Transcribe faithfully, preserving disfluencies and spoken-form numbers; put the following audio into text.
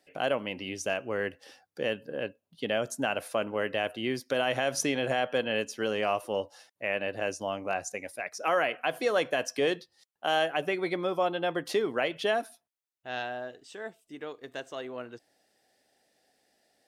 I don't mean to use that word, but uh, you know, it's not a fun word to have to use, but I have seen it happen and it's really awful and it has long lasting effects. All right. I feel like that's good. Uh, I think we can move on to number two, right, Jeff? Uh, sure. If you don't, if that's all you wanted to.